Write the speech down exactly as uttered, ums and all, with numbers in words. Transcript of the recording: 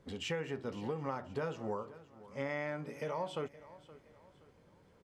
It shows you that aluminum does work, and it also